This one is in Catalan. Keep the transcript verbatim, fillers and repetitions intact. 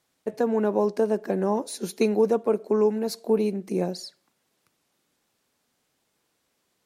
Cobert amb una volta de canó sostinguda per columnes corínties.